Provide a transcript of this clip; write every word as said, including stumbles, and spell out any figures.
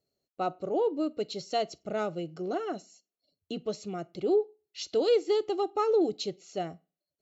Попробую почесать правый глаз и посмотрю, что из этого получится.